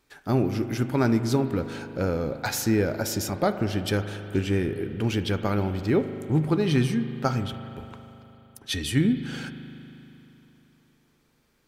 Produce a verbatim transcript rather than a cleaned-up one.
Hein, je, je vais prendre un exemple euh, assez, assez sympa que j'ai déjà, que j'ai, dont j'ai déjà parlé en vidéo. Vous prenez Jésus, par exemple. Bon. Jésus,